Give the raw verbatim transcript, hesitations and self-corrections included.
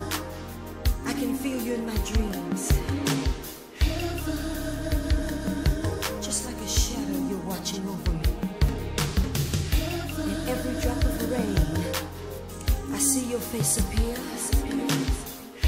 I can feel you in my dreams. Just like a shadow, you're watching over me. In every drop of rain, I see your face appear.